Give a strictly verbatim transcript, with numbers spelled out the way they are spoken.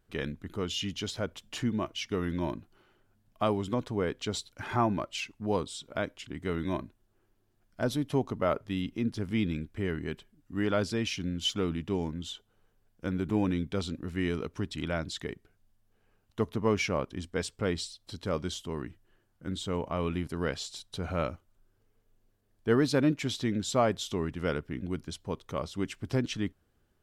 again because she just had too much going on. I was not aware just how much was actually going on. As we talk about the intervening period, realization slowly dawns, and the dawning doesn't reveal a pretty landscape. Doctor Beauchart is best placed to tell this story, and so I will leave the rest to her. There is an interesting side story developing with this podcast, which potentially